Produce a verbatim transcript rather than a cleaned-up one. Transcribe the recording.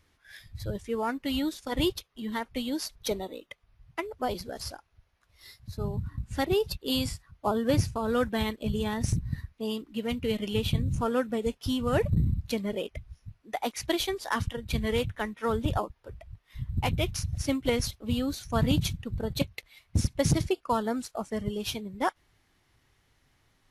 So if you want to use for each, you have to use generate, and vice versa. So for each is always followed by an alias name given to a relation followed by the keyword generate. The expressions after generate control the output. At its simplest, we use for each to project specific columns of a relation in the